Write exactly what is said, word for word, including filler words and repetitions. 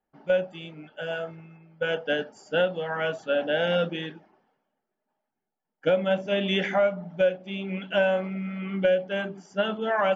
أنبتت سبع سنابل كمثل حبة أنبتت سبع